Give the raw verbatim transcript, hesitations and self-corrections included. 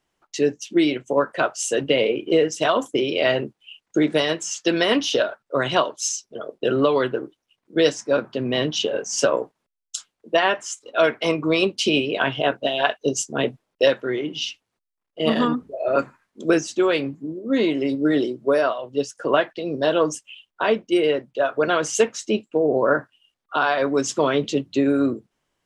to three to four cups a day is healthy and prevents dementia, or helps, you know, to lower the risk of dementia. So that's, uh, and green tea, I have that as my beverage, and uh-huh. uh, was doing really, really well, just collecting medals. I did, uh, when I was sixty-four, I was going to do